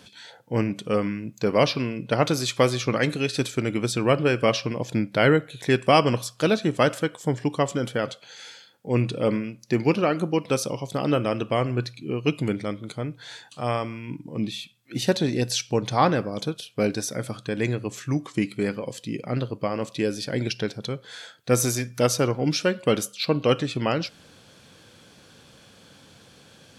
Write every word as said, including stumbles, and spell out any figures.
Und ähm, der war schon, der hatte sich quasi schon eingerichtet für eine gewisse Runway, war schon auf den Direct geklärt, war aber noch relativ weit weg vom Flughafen entfernt. Und ähm, dem wurde da angeboten, dass er auch auf einer anderen Landebahn mit äh, Rückenwind landen kann. Ähm, und ich, ich hätte jetzt spontan erwartet, weil das einfach der längere Flugweg wäre auf die andere Bahn, auf die er sich eingestellt hatte, dass er, dass er noch umschwenkt, weil das schon deutliche Meilen.